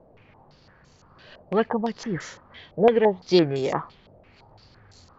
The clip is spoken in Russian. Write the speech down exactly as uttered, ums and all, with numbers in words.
Локомотив. Награждение.